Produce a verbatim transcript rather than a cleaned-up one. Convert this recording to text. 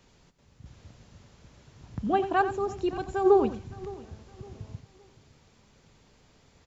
мой французский поцелуй